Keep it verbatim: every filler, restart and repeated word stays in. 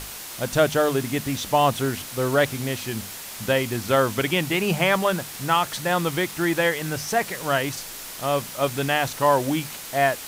a touch early to get these sponsors the recognition they deserve. But again, Denny Hamlin knocks down the victory there in the second race of, of the NASCAR week at